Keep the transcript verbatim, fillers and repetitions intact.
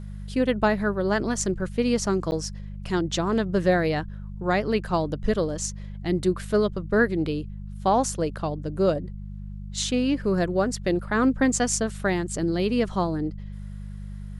Tutored by her relentless and perfidious uncles, Count John of Bavaria, rightly called the Pitiless, and Duke Philip of Burgundy, falsely called the Good. She, who had once been Crown Princess of France and Lady of Holland,